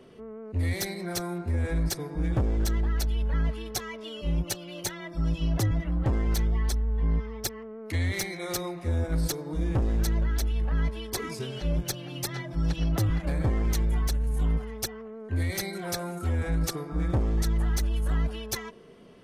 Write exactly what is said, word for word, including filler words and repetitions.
Quem não quer sou eu. Pode, pode, pode, me ligado de madrugada. Quem não quer sou eu. Pode, pode, pode, me ligado de madrugada. Quem não quer sou eu.